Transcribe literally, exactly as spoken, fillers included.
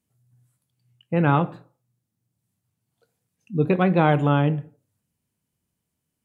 and out. Look at my guideline.